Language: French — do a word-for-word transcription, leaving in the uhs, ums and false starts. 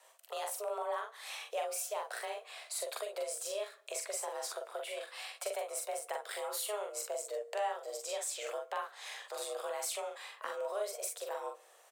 Et à ce moment-là, il y a aussi après ce truc de se dire, est-ce que ça va se reproduire ? Tu sais, t'as une espèce d'appréhension, une espèce de peur de se dire, si je repars dans une relation amoureuse, est-ce qu'il va en